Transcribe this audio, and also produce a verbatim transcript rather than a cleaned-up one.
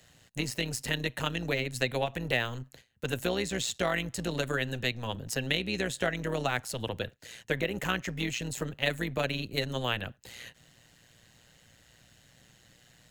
These things tend to come in waves. They go up and down. But the Phillies are starting to deliver in the big moments, and maybe they're starting to relax a little bit. They're getting contributions from everybody in the lineup.